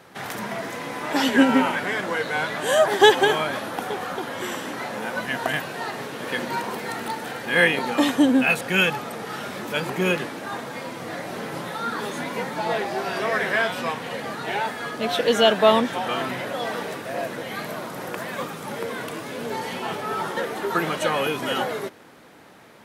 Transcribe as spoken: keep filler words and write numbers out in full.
Hand wave, man. There you go. That's good. That's good. I already had some. Make sure, is that a bone? It's a bone. Pretty much all it is now.